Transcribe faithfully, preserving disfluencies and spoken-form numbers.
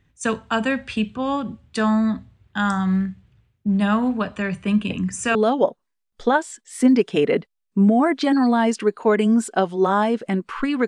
So other people don't um, know what they're thinking. So Lowell, plus syndicated, more generalized recordings of live and pre-recorded